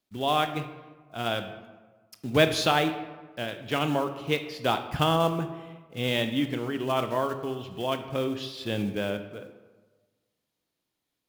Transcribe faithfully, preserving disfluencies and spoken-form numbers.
blog, uh, website, uh, john mark hicks dot com, and you can read a lot of articles, blog posts, and uh,